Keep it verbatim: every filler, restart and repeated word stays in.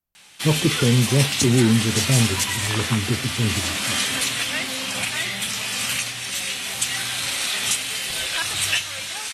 Doctor Trim dressed the wound with a bandage and looking disappointed.